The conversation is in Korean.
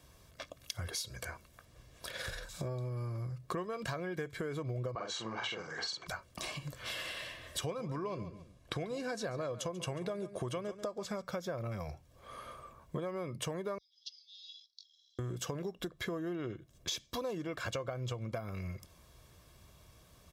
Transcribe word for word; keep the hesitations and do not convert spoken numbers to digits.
알겠습니다. 어, 그러면 당을 대표해서 뭔가 말씀을 하셔야 되겠습니다. 저는 물론 동의하지 않아요. 전 정의당이 고전했다고 생각하지 않아요. 왜냐하면 정의당 그 전국 득표율 십분의 일을 가져간 정당